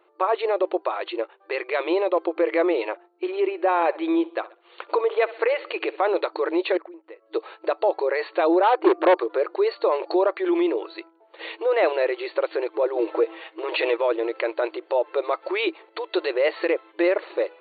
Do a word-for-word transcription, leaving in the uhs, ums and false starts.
pagina dopo pagina, pergamena dopo pergamena, e gli ridà dignità, come gli affreschi che fanno da cornice al quintetto, da poco restaurati e proprio per questo ancora più luminosi. Non è una registrazione qualunque, non ce ne vogliono i cantanti pop, ma qui tutto deve essere perfetto.